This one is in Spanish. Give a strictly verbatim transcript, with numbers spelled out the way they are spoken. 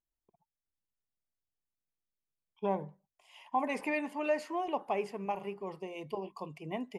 Claro. Hombre, es que Venezuela es uno de los países más ricos de todo el continente.